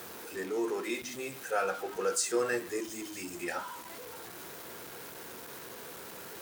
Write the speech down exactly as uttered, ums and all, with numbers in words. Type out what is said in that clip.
le loro origini tra la popolazione dell'Illiria.